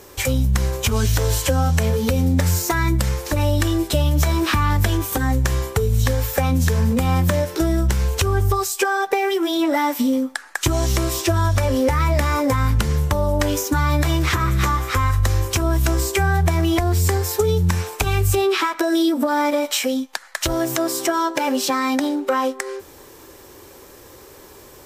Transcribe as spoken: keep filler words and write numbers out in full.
tree. Joyful strawberry in the sun, playing games and having fun. With your friends you're never blue. Joyful strawberry, we love you. Joyful strawberry, la la la, always smiling, ha ha ha. Joyful strawberry, oh so sweet, dancing happily, what a treat. Joyful strawberry, shining bright.